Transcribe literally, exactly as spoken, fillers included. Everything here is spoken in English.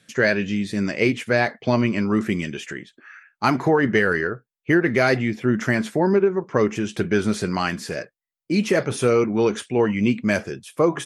strategies in the H V A C, plumbing, and roofing industries. I'm Corey Barrier, here to guide you through transformative approaches to business and mindset. Each episode will explore unique methods, focused